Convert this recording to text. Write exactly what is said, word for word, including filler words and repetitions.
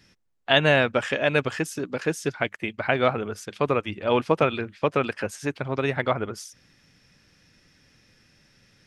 انا بخ... انا بخس بخس في حاجتين، بحاجه واحده بس الفتره دي، او الفتره اللي الفتره اللي خسستني الفتره دي حاجه واحده بس.